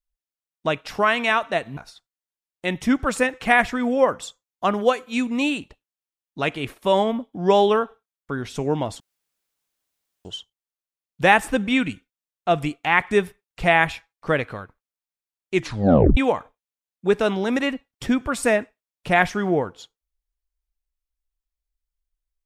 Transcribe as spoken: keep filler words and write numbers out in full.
like trying out that mess, and two percent cash rewards on what you need, like a foam roller for your sore muscles. That's the beauty of the Active Cash credit card. It's who you are with unlimited two percent cash rewards.